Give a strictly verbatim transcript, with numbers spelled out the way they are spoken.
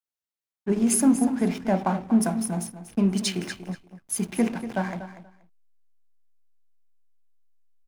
Хийсэн бүх хэрэгтэй бантан зовсноос хиндэж хэлэхгүй сэтгэл дотроо хай.